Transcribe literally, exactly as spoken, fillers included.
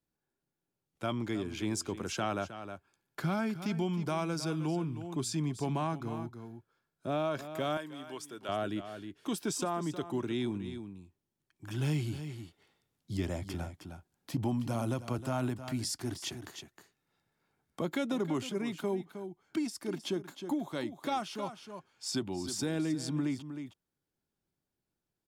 Tam ga je ženska vprašala: kaj ti bom dala za lon, ko si mi pomagal? Ah, kaj mi boste dali, ko ste sami tako revni? Glej, je rekla, ti bom dala pa tale piskrček. Pa kadar boš rekel, piskrček, kuhaj kašo, se bo vselej zmlel.